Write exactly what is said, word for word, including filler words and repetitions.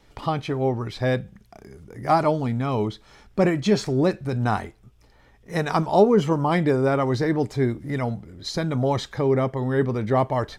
poncho over his head. God only knows, but it just lit the night. And I'm always reminded that I was able to, you know, send a Morse code up and we were able to drop our